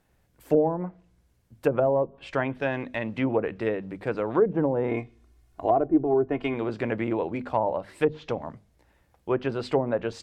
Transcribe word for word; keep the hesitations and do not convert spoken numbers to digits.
form, develop, strengthen, and do what it did. Because originally, a lot of people were thinking it was going to be what we call a fish storm, which is a storm that just